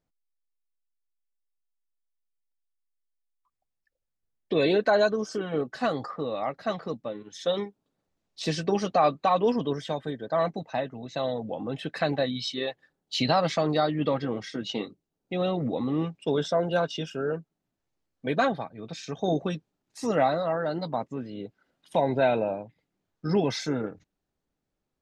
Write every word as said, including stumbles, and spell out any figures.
对，因为大家都是看客，而看客本身其实都是大大多数都是消费者，当然不排除像我们去看待一些其他的商家遇到这种事情，因为我们作为商家其实没办法，有的时候会自然而然的把自己放在了弱势